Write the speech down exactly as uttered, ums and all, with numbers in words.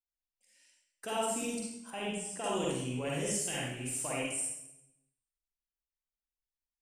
Garfield hides cowardly while his family fights.